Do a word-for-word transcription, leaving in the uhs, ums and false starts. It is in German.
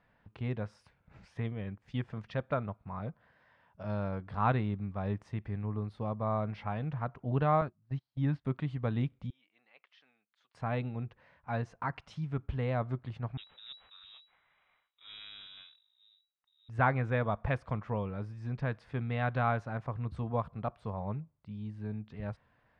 Okay, das sehen wir in vier, fünf Chaptern nochmal. Äh, gerade eben, weil C P null und so, aber anscheinend hat Oda sich hier wirklich überlegt, die in Action zu zeigen und als aktive Player wirklich noch, die sagen ja selber Pest Control, also die sind halt für mehr da, als einfach nur zu beobachten und abzuhauen. Die sind erst